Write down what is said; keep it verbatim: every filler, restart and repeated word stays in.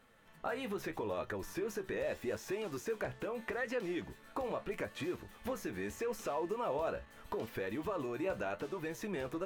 Aí você coloca o seu C P F e a senha do seu cartão Crede Amigo. Com o aplicativo, você vê seu saldo na hora, confere o valor e a data do vencimento da